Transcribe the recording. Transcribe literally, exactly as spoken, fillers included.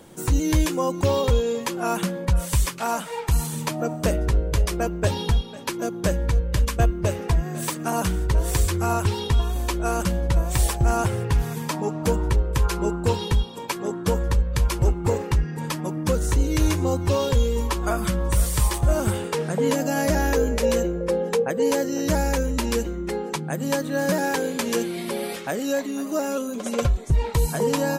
Si moko eh, ah ah pepe pepe pepe pepe ah ah ah ah moko moko moko moko moko si moko eh, ah ah adiya ga ya ndiye adiya ya ndiye adiya ya ndiye adiya ju wa ndiye adiya